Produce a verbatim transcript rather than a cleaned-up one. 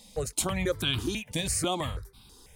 is turning up the heat this summer.